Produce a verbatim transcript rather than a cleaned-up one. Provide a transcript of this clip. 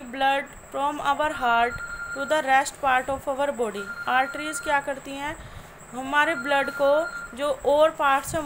blood from our heart to the rest part of our body। Arteries क्या करती हैं, हमारे ब्लड को जो और पार्ट्स हैं